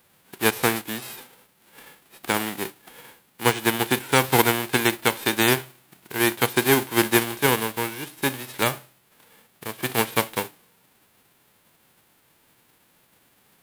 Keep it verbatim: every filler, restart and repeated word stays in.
il y a cinq vis, c'est terminé. Moi j'ai démonté tout ça pour démonter le lecteur C D. Le lecteur C D, vous pouvez le démonter en enlevant juste cette vis là, et ensuite en le sortant.